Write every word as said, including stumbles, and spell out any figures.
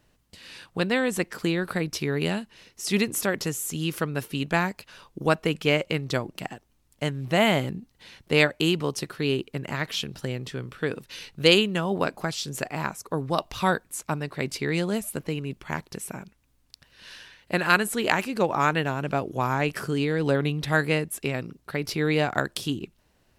When there is a clear criteria, students start to see from the feedback what they get and don't get. And then they are able to create an action plan to improve. They know what questions to ask or what parts on the criteria list that they need practice on. And honestly, I could go on and on about why clear learning targets and criteria are key.